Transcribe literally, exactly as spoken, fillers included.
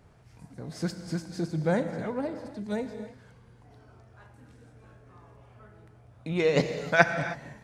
That was Sister, Sister, Sister Banks. All right, Sister Banks. Yeah.